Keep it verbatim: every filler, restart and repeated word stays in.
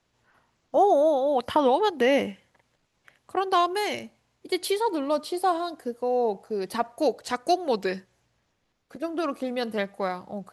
어어어, 다 넣으면 돼. 그런 다음에 이제 취사 눌러. 취사한 그거, 그 잡곡, 잡곡 모드. 그 정도로 길면 될 거야. 어,